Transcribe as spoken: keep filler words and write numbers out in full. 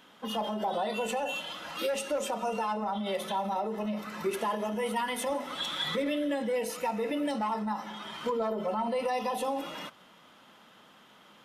सफलता भएको छ। यस्तो सफलताहरू हामी यस ठाउँमा अरू पनि विस्तार गर्दै जानेछौँ। विभिन्न देशका विभिन्न भागमा पुलहरू बनाउँदै गएका छौँ।